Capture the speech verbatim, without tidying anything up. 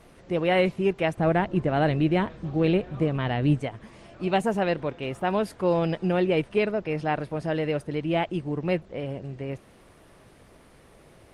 Te voy a decir que hasta ahora, y te va a dar envidia, huele de maravilla. Y vas a saber por qué. Estamos con Noelia Izquierdo, que es la responsable de hostelería y gourmet eh, de